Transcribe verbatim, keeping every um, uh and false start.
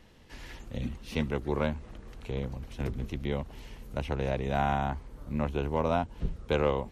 Eh, siempre ocurre que bueno, pues en el principio la solidaridad nos desborda, pero